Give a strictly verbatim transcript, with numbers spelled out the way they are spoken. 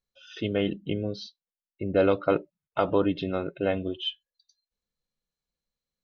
female emus in the local Aboriginal language.